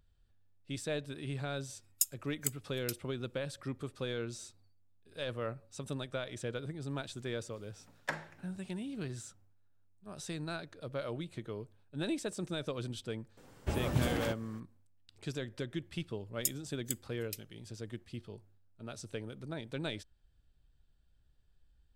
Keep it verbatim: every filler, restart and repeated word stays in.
He said that he has a great group of players, probably the best group of players ever, something like that. He said, I think it was a Match of the Day I saw this. And I'm thinking, he was not saying that about a week ago. And then he said something I thought was interesting, saying how, um, because they're, they're good people, right? He doesn't say they're good players maybe, he says they're good people. And that's the thing, that they're nice. They're nice.